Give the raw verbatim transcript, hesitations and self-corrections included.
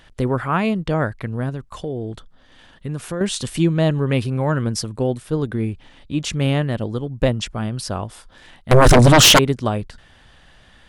They were high and dark and rather cold. In the first, a few men were making ornaments of gold filigree, each man at a little bench by himself, and with a little shaded light.